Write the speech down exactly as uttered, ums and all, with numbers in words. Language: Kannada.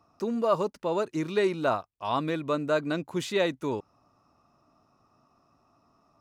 ತುಂಬಾ ಹೊತ್ ಪವರ್ ಇರ್ಲೇ ಇಲ್ಲ, ಆಮೇಲ್ ಬಂದಾಗ್ ನಂಗ್ ಖುಷಿ ಆಯ್ತು.